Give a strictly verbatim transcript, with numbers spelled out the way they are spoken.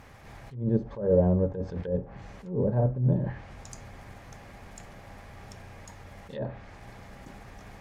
You can just play around with this a bit. Ooh, what happened there? Yeah.